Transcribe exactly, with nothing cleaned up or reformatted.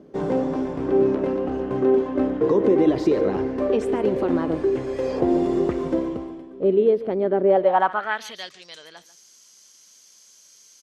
COPE de la Sierra. Estar informado. El I E S Cañada Real de Galapagar será el primero de las...